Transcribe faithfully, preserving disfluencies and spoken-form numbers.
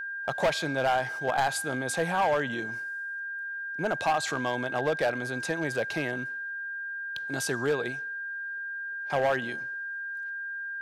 a question that I will ask them is, hey, how are you? And then I pause for a moment, and I look at them as intently as I can, and I say, really, how are you?